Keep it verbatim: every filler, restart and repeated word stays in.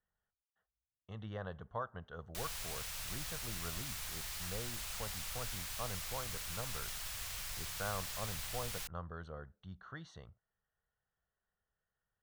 Indiana Department of Workforce recently released its May twenty twenty unemployment numbers. It found unemployment numbers are decreasing.